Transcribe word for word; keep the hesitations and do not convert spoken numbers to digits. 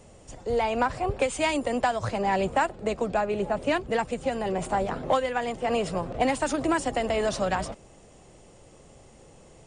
La imagen que se ha intentado generalizar de culpabilización de la afición del Mestalla o del valencianismo en estas últimas setenta y dos horas.